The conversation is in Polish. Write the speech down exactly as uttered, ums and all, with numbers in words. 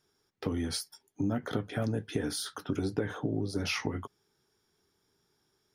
To jest nakrapiany pies, który zdechł zeszłego.